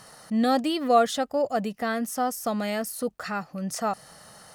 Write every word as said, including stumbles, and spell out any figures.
नदी वर्षको अधिकांश समय सुक्खा हुन्छ।